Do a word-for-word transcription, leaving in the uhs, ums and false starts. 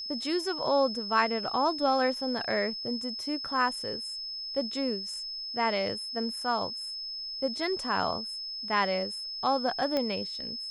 The Jews of old divided all dwellers on the earth into two classes, the Jews, that is, themselves, the Gentiles, that is, all the other nations.